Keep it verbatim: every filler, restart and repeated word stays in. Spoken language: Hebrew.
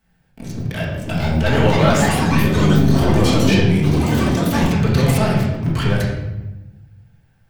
דניאל רובס, שני, בתור פייב, מבחינת